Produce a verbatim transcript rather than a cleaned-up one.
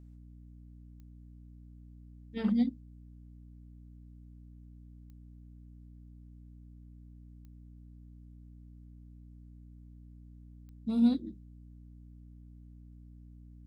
Mh-mh. Mh-mh.